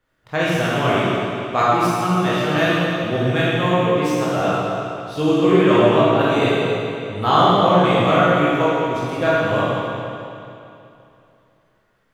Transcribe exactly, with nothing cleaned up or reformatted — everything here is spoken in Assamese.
আঠাইশ জানুৱাৰীত পাকিস্তান নেচনেল মুভমেণ্টৰ প্ৰতিষ্ঠাতা চৌধুৰী ৰহমত আলীয়ে নাও অৰ নেভাৰ শীৰ্ষক পুস্তিকাখনত